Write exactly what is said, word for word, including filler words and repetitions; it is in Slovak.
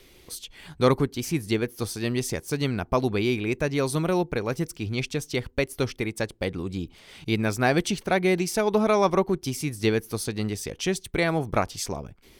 Do roku devätnásťstosedemdesiatsedem na palube jej lietadiel zomrelo pri leteckých nešťastiach päťstoštyridsaťpäť ľudí. Jedna z najväčších tragédií sa odohrala v roku devätnásťstosedemdesiatšesť priamo v Bratislave.